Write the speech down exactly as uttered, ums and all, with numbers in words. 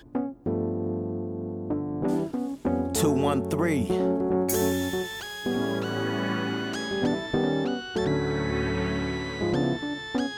two one three.